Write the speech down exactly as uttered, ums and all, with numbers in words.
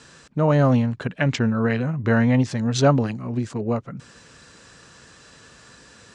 No alien could enter Nareda bearing anything resembling a lethal weapon.